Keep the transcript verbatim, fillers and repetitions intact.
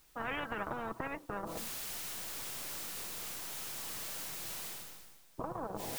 아, 알려주라. 어, 재밌어. 오.